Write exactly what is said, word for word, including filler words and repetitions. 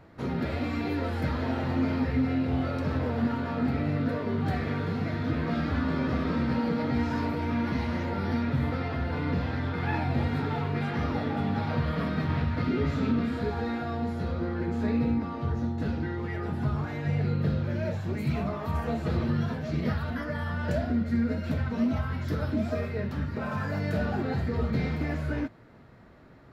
To the cab of my truck and saying, "Bye, let's go get this thing."